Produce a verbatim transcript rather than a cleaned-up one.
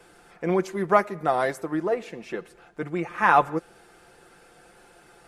in which we recognize the relationships that we have with